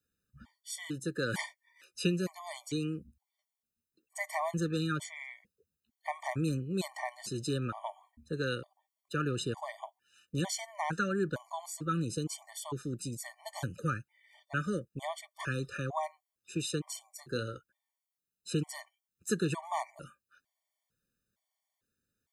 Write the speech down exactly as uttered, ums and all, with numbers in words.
是这个签证已经在台湾这边要去安排面面谈的时间嘛，这个交流协会你要先拿到日本公司帮你申请的收付寄证，那个很快，然后你要去台台湾去申请这个签证，这个就慢了。